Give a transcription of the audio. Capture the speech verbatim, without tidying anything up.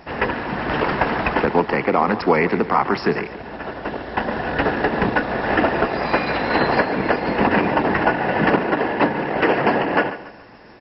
that will take it on its way to the proper city.